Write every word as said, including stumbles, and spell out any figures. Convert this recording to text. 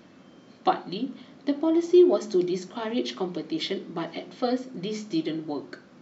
Partly, the policy was to discourage competition, but at first this didn't work.